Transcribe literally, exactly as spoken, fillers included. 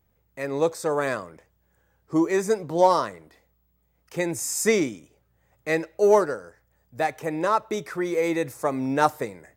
and looks around, who isn't blind, can see an order that cannot be created from nothing,